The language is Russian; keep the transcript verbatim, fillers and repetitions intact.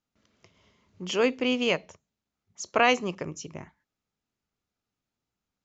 джой привет с праздником тебя